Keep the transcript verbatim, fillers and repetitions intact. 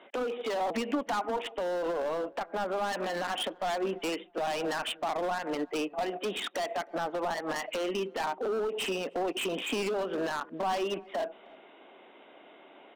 То есть ввиду того, что так называемое наше правительство и наш парламент и политическая так называемая элита очень-очень серьезно боится